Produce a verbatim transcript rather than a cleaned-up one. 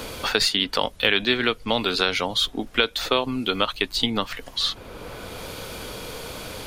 facilitant est le développement des agences ou plateformes de marketing d'influence.